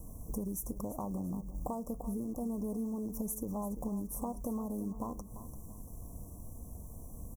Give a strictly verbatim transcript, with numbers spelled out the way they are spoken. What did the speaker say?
turistică a lumii. Cu alte cuvinte, ne dorim un festival cu un foarte mare impact